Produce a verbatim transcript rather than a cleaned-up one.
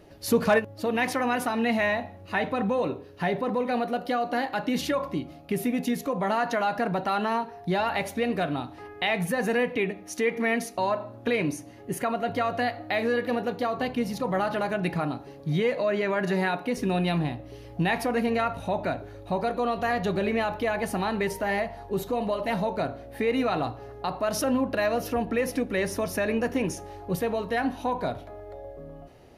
सुखरित। So next word हमारे सामने है हाइपरबोल। हाइपरबोल का मतलब क्या होता है? अतिशयोक्ति, किसी भी चीज को बढ़ा चढ़ाकर बताना या एक्सप्लेन करना। एक्सैजरेटेड स्टेटमेंट्स और क्लेम्स, इसका मतलब क्या होता है? एक्सैजरेट का मतलब क्या होता है? किसी चीज को बढ़ा चढ़ाकर दिखाना। ये और ये वर्ड जो है आपके सिनोनियम है। नेक्स्ट वर्ड देखेंगे आप हॉकर। हॉकर कौन होता है? जो गली में आपके आगे सामान बेचता है उसको हम बोलते हैं हॉकर। फेरी वाला, a person who travels from place to place for selling the things, उसे बोलते हैं हम हॉकर।